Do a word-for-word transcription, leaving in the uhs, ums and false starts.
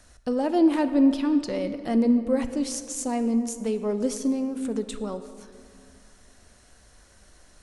Eleven had been counted, and in breathless silence they were listening for the twelfth.